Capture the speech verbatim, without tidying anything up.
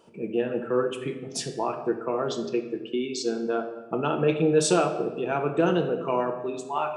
again, encourage people to lock their cars and take their keys. And uh, I'm not making this up. If you have a gun in the car, please lock it.